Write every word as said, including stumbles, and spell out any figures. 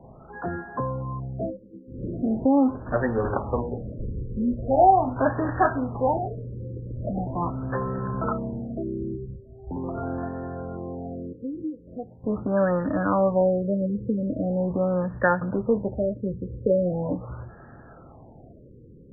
Picón. I think those are simple. Picón. ¿Pesca picón? Texture feeling and all of our dimension and redoing stuff because the process is staying.